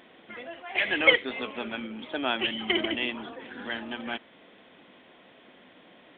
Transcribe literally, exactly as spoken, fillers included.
Ganda notes of the semi-min